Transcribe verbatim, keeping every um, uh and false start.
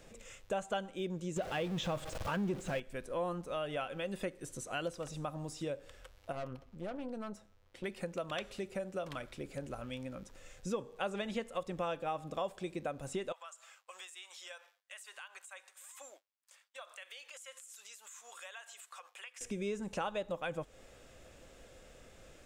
dass dann eben diese Eigenschaft angezeigt wird. Und äh, ja, im Endeffekt ist das alles, was ich machen muss hier. Ähm, wie haben wir ihn genannt? Klickhändler, MyClickhändler, MyClickhändler haben wir ihn genannt. So, also wenn ich jetzt auf den Paragraphen draufklicke, dann passiert auch was. Und wir sehen hier, es wird angezeigt, Fu. Ja, der Weg ist jetzt zu diesem Fu relativ komplex gewesen. Klar, wir hätten noch einfach